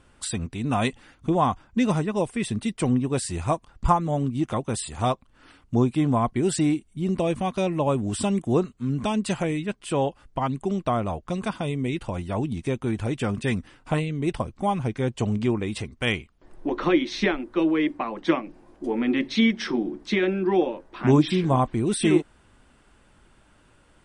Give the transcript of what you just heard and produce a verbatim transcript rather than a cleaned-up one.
成典禮。佢話呢個係一個非常之重要嘅時刻，盼望已久嘅時刻。梅建華表示，現代化嘅內湖新館唔單止係一座辦公大樓，更加係美台友誼嘅具體象徵，係美台關係嘅重要里程碑。我可以向各位保證，我們的基礎堅若磐石。梅建華表示，